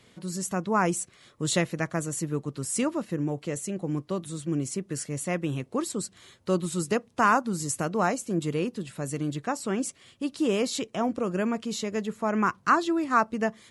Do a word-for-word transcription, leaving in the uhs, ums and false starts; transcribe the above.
dos estaduais. O chefe da Casa Civil, Guto Silva, afirmou que, assim como todos os municípios recebem recursos, todos os deputados estaduais têm direito de fazer indicações e que este é um programa que chega de forma ágil e rápida